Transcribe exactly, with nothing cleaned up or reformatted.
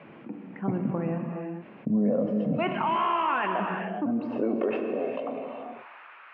Coming for you. Real. It's on! I'm super sick.